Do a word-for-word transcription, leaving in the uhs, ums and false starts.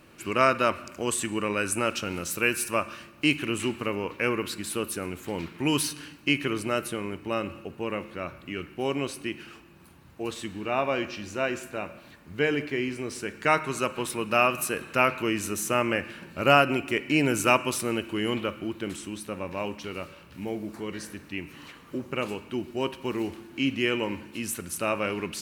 rada osigurala je značajna sredstva i kroz upravo Europski socijalni fond plus i kroz nacionalni plan oporavka i otpornosti, osiguravajući zaista velike iznose kako za poslodavce, tako i za same radnike i nezaposlene koji onda putem sustava vaučera mogu koristiti upravo tu potporu i dijelom iz sredstava Europske